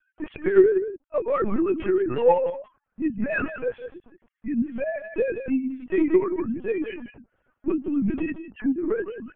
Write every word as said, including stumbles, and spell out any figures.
The spirit of our military law is manifested in the fact that the state organization was limited to the regiment.